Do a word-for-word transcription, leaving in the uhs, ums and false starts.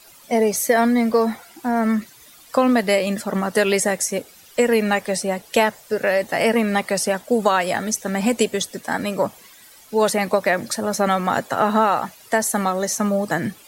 Eli se on niin kuin, ähm, kolme D-informaation lisäksi erinäköisiä käppyröitä, erinäköisiä kuvaajia, mistä me heti pystytään niin kuin vuosien kokemuksella sanomaan, että ahaa, tässä mallissa muuten